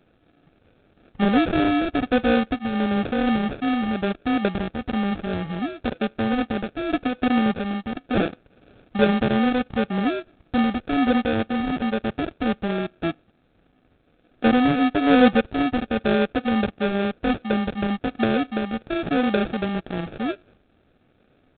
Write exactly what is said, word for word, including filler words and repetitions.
Namun sayangnya Partai Politik di Indonesia masih menghadapi beberapa permasalahan terutama pada indikator manajemen partai, di antaranya rekrutmen, pendidikan dan pelatihan anggota partai politik. Karena untuk mewujudkan partai politik yang berkualitas dan berdampak baik bagi konsolidasi demokrasi,